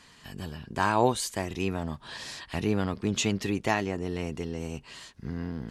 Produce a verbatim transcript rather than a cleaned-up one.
Da, da Aosta arrivano, arrivano qui in centro Italia delle, delle, mh,